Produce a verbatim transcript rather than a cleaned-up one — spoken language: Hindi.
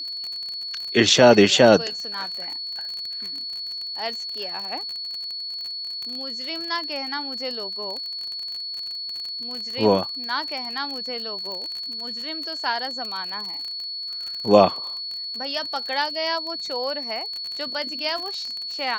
इरशाद इरशाद। बिल्कुल सुनाते हैं। अर्ज किया है, मुजरिम ना कहना मुझे लोगों, मुजरिम वाह ना कहना मुझे लोगों, मुजरिम तो सारा जमाना है। वाह। भैया पकड़ा गया वो चोर है, जो बच गया वो